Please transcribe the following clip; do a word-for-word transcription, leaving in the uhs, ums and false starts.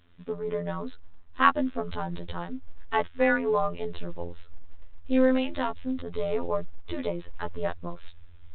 the reader knows, happened from time to time, at very long intervals. He remained absent a day or two days at the utmost.